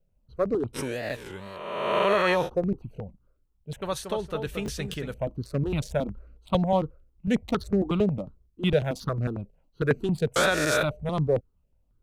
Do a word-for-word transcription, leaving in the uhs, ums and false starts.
Vadå? Jag har kommit ifrån. Du ska vara stolt att det finns en kille faktiskt som är serb, som har lyckats någorlunda i det här samhället. Så det finns ett serbiskt efternamn